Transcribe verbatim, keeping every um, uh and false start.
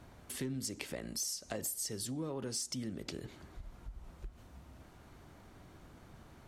Filmsequenz als Zäsur oder Stilmittel.